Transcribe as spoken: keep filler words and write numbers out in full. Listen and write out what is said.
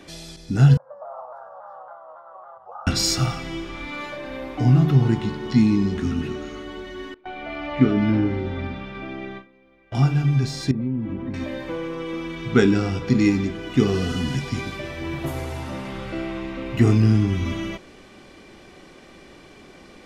Nerede varsa ona doğru gittiğin görülür. Gönlüm alemde senin gibi bela dileyeni görmedim. Gönlüm